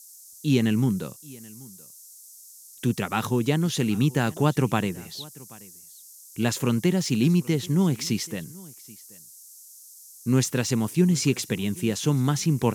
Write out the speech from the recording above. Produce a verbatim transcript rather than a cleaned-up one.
y en el mundo. Tu trabajo ya no se limita a cuatro paredes. Las fronteras y límites no existen. Nuestras emociones y experiencias son más importantes